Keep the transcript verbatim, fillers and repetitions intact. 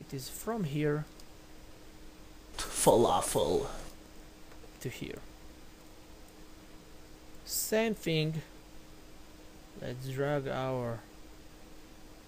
It is from here falafel to here. Same thing. Let's drag our